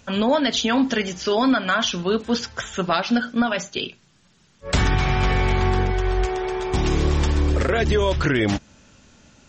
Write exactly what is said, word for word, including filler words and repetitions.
Но начнем традиционно наш выпуск с важных новостей. Радио Крым.